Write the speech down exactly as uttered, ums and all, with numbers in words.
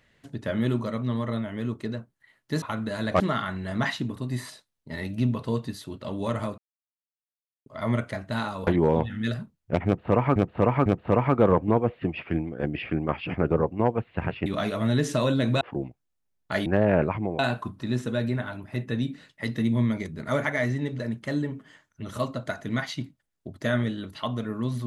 بتعمله، جربنا مره نعمله كده. تسمع حد قالك تسمع عن محشي بطاطس؟ يعني تجيب بطاطس وتقورها، عمرك كلتها او حد ايوه اه. بيعملها؟ احنا بصراحه احنا بصراحه احنا بصراحه جربناه، بس مش في الم... مش في المحشي، احنا جربناه بس حشيناه ايوه ايوه، انا لسه اقول لك بقى. مفرومه. ايوه، لا لحمه مفرومه. كنت لسه بقى جينا على الحته دي. الحته دي مهمه جدا. اول حاجه عايزين نبدا نتكلم عن الخلطه بتاعت المحشي، وبتعمل بتحضر الرز